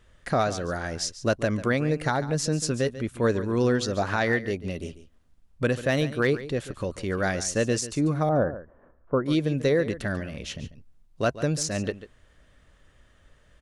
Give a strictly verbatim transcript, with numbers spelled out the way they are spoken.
Cause arise, let them bring the cognizance of it before the rulers of a higher dignity. But if any great difficulty arise that is too hard for even their determination, let them send it